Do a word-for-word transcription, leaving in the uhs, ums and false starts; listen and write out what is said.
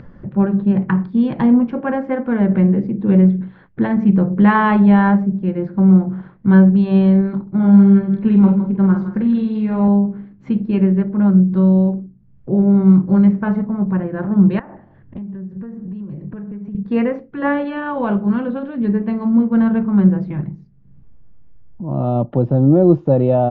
porque aquí hay mucho para hacer, pero depende si tú eres plancito playa, si quieres como más bien un clima un poquito más frío, si quieres de pronto un, un espacio como para ir a rumbear. Entonces, pues dime, porque si quieres playa o alguno de los otros, yo te tengo muy buenas recomendaciones. Ah, pues a mí me gustaría